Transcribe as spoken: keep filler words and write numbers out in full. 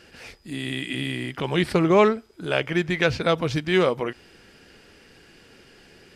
Y, y como hizo el gol, la crítica será positiva porque